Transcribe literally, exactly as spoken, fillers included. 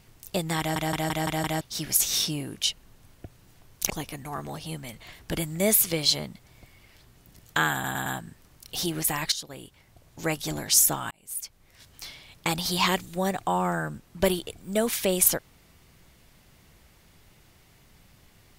In that, he was huge, like a normal human. But in this vision, um, he was actually regular sized. And he had one arm, but he no face or